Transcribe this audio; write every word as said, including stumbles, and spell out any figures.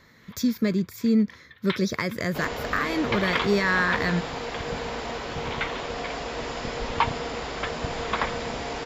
Tiefmedizin wirklich als Ersatz ein oder eher... Ähm